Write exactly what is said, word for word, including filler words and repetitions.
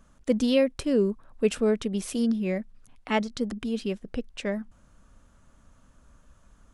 The deer, too, which were to be seen here, added to the beauty of the picture.